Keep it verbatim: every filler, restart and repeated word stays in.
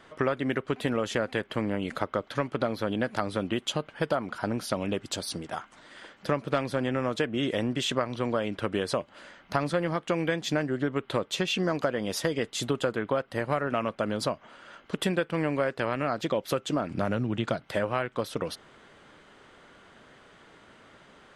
블라디미르 푸틴 러시아 대통령이 각각 트럼프 당선인의 당선 뒤 첫 회담 가능성을 내비쳤습니다. 트럼프 당선인은 어제 미 엔비씨 방송과의 인터뷰에서 당선이 확정된 지난 육 일부터 칠십 명가량의 세계 지도자들과 대화를 나눴다면서 푸틴 대통령과의 대화는 아직 없었지만 나는 우리가 대화할 것으로